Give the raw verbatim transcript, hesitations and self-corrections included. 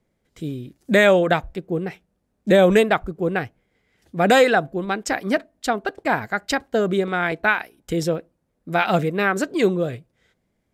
thì đều đọc cái cuốn này, đều nên đọc cái cuốn này. Và đây là một cuốn bán chạy nhất trong tất cả các chapter bê em i tại thế giới. Và ở Việt Nam rất nhiều người